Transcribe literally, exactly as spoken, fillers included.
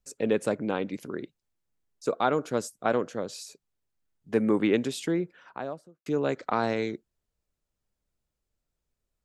and it's like ninety-three. So I don't trust I don't trust the movie industry. I also feel like I